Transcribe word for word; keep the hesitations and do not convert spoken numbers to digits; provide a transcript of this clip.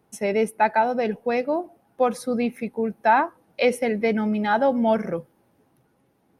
destacado del juego, por su dificultad, es el denominado morro.